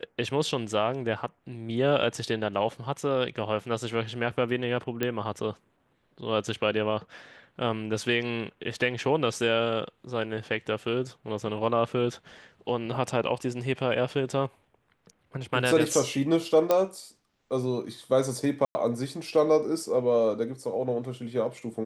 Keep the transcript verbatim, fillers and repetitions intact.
ich muss schon sagen, der hat mir, als ich den da laufen hatte, geholfen, dass ich wirklich merkbar weniger Probleme hatte, so als ich bei dir war. Ähm, deswegen, ich denke schon, dass der seinen Effekt erfüllt oder seine Rolle erfüllt und hat halt auch diesen HEPA-R-Filter. Und ich Gibt meine, es er da hat nicht jetzt, verschiedene Standards? Also ich weiß, dass HEPA an sich ein Standard ist, aber da gibt es doch auch noch unterschiedliche Abstufungen.